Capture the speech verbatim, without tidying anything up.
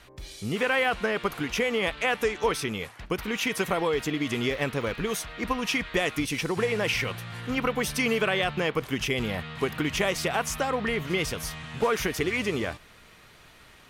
Невероятное подключение этой осени. Подключи цифровое телевидение эн тэ вэ плюс и получи пять тысяч рублей на счет. Не пропусти невероятное подключение. Подключайся от ста рублей в месяц. Больше телевидения